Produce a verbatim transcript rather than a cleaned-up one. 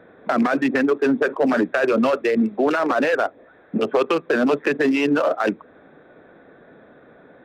jamás diciendo que es un cerco humanitario, no, de ninguna manera. Nosotros tenemos que seguir al